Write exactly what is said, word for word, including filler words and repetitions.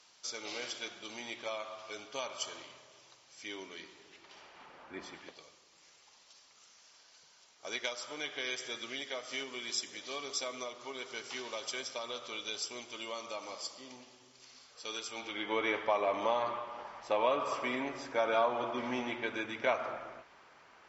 Se numește Duminica Întoarcerii Fiului Risipitor. Adică a spune că este Duminica Fiului Risipitor înseamnă a-L pune pe Fiul acesta alături de Sfântul Ioan Damaschin sau de Sfântul Grigorie Palama sau alți sfinți care au o duminică dedicată.